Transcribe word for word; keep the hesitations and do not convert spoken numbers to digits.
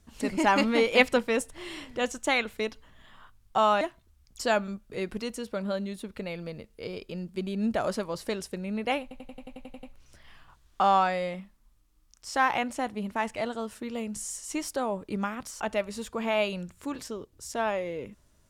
til den samme efterfest. Det var totalt fedt. Og ja, som øh, på det tidspunkt havde en YouTube-kanal med en, øh, en veninde, der også er vores fælles veninde i dag. Og øh, så ansatte vi hende faktisk allerede freelance sidste år i marts. Og da vi så skulle have en fuldtid, så, øh,